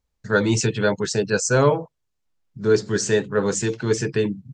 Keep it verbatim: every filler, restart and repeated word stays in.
Para mim, se eu tiver um por cento de ação, dois por cento para você, porque você tem